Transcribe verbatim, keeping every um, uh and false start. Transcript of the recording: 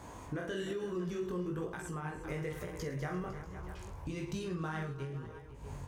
natal lewru jiwtondu dow asman e nder feccere jamma ina tiimi maayo denno